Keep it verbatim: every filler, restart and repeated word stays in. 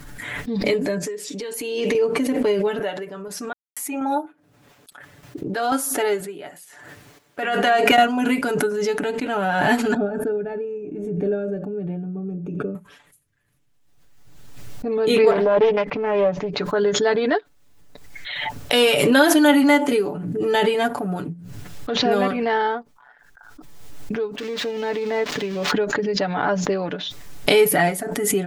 Entonces yo sí digo que se puede guardar, digamos, máximo dos, tres días. Pero te va a quedar muy rico, entonces yo creo que no va, no va a sobrar y, y sí te lo vas a comer en un momentico. Se me olvidó Igual. la harina que me habías dicho. ¿Cuál es la harina? Eh, no es una harina de trigo, una harina común. O sea, la No, harina, yo utilizo una harina de trigo, creo que se llama Haz de Oros. esa, esa te sirve.